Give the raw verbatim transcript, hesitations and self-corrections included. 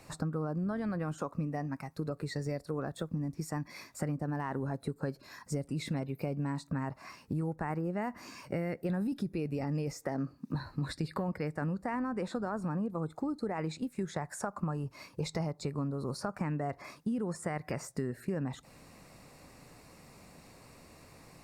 Tudtam róla nagyon-nagyon sok mindent, meg hát tudok is azért róla sok mindent, hiszen szerintem elárulhatjuk, hogy azért ismerjük egymást már jó pár éve. Én a Wikipédián néztem most így konkrétan utánad, és oda az van írva, hogy kulturális ifjúság szakmai és tehetséggondozó szakember, író, szerkesztő, filmes